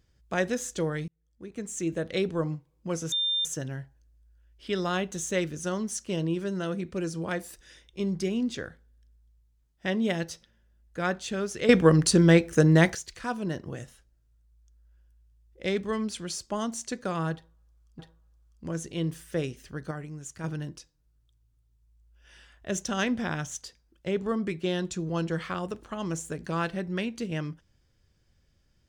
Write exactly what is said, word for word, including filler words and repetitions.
By this story, we can see that Abram was a sinner. He lied to save his own skin, even though he put his wife in danger. And yet, God chose Abram to make the next covenant with. Abram's response to God was in faith regarding this covenant. As time passed, Abram began to wonder how the promise that God had made to him